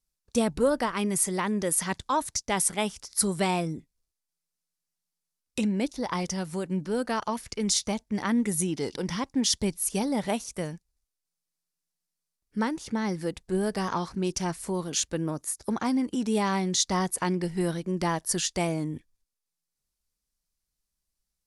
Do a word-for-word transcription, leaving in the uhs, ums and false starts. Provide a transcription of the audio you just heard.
Der Bürger eines Landes hat oft das Recht zu wählen. Im Mittelalter wurden Bürger oft in Städten angesiedelt und hatten spezielle Rechte. Manchmal wird Bürger auch metaphorisch benutzt, um einen idealen Staatsangehörigen darzustellen.